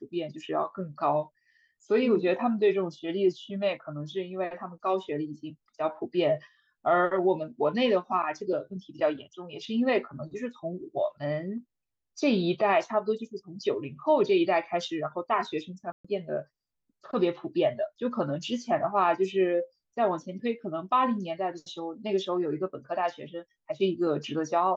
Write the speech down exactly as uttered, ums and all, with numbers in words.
普遍就是要更高。所以我觉得他们对这种学历的祛魅，可能是因为他们高学历已经比较普遍，而我们国内的话，这个问题比较严重，也是因为可能就是从我们这一代，差不多就是从九零后这一代开始，然后大学生才变得特别普遍的。就可能之前的话，就是再往前推，可能八零年代的时候，那个时候有一个本科大学生还是一个值得骄傲